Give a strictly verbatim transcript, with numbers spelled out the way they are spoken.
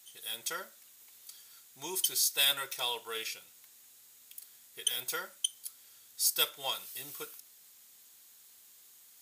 hit enter. Move to standard calibration, hit enter. Step one, input